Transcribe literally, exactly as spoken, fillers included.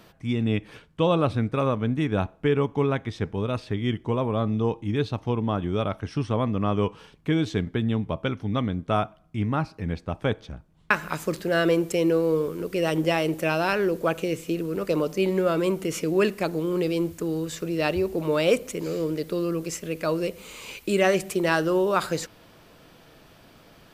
tiene todas las entradas vendidas, pero con la que se podrá seguir colaborando y de esa forma ayudar a Jesús Abandonado, que desempeña un papel fundamental y más en esta fecha. Afortunadamente no, no quedan ya entradas, lo cual quiere decir bueno, que Motril nuevamente se vuelca con un evento solidario como este, ¿no? Donde todo lo que se recaude irá destinado a Jesús.